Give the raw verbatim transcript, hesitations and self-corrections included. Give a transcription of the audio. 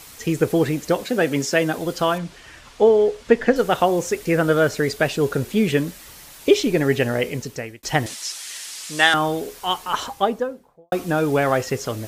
he's the fourteenth Doctor, they've been saying that all the time, or because of the whole sixtieth anniversary special confusion, is she going to regenerate into David Tennant? Now, I, I don't quite know where I sit on